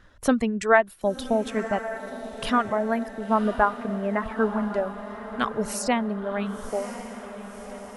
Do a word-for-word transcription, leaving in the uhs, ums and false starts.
Something dreadful told her that Count Marlanx was on the balcony and at her window, notwithstanding the rain poured.